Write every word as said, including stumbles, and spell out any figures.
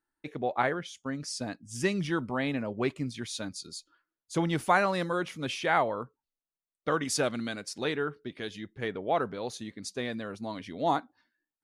unmistakable Irish Spring scent zings your brain and awakens your senses. So when you finally emerge from the shower thirty-seven minutes later, because you pay the water bill so you can stay in there as long as you want,